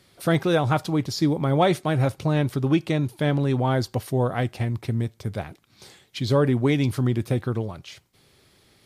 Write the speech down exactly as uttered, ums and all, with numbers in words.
Frankly, I'll have to wait to see what my wife might have planned for the weekend family-wise before I can commit to that. She's already waiting for me to take her to lunch.